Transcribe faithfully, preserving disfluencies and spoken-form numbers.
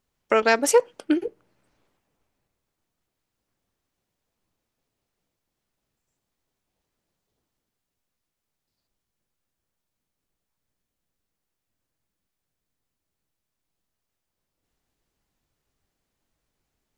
Programación. Ujú.